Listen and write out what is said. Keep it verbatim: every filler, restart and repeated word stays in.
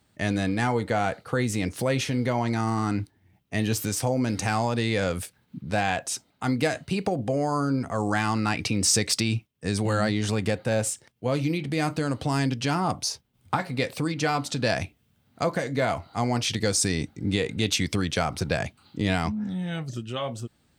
And then now we've got crazy inflation going on and just this whole mentality of that. I'm get people born around nineteen sixty is where mm-hmm. I usually get this. Well, you need to be out there and applying to jobs. I could get three jobs today. Okay, go. I want you to go see, get get you three jobs a day, you know? Yeah, but the jobs that